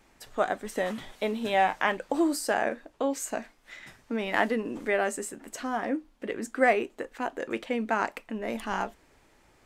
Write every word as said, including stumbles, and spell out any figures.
to put everything in here. And also, also, I mean, I didn't realise this at the time, but it was great, the fact that we came back and they have